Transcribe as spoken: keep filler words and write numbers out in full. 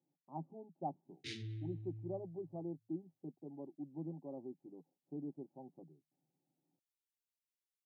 আসন চারশো উনিশশো চুরানব্বই সালের তেইশ সেপ্টেম্বর উদ্বোধন করা হয়েছিল সে দেশের সংসদে।